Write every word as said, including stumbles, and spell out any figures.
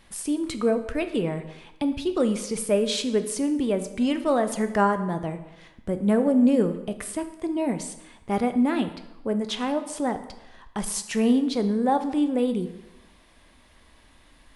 seemed to grow prettier, and people used to say she would soon be as beautiful as her godmother. But no one knew, except the nurse, that at night, when the child slept, a strange and lovely lady